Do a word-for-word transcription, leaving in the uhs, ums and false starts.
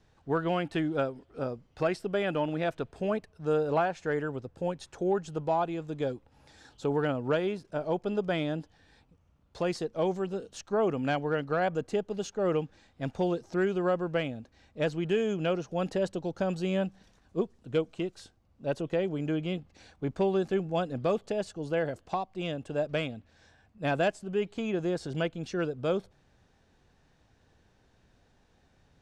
We're going to uh, uh, place the band on. We have to point the elastrator with the points towards the body of the goat. So we're going to raise, uh, open the band, place it over the scrotum. Now we're going to grab the tip of the scrotum and pull it through the rubber band. As we do, notice one testicle comes in. Oop, the goat kicks. That's okay. We can do it again. We pull it through one, and both testicles there have popped into that band. Now that's the big key to this, is making sure that both